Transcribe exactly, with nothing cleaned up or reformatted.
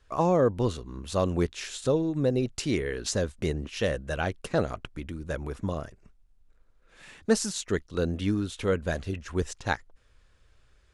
Our bosoms on which so many tears have been shed that I cannot bedew them with mine." Missus Strickland used her advantage with tact.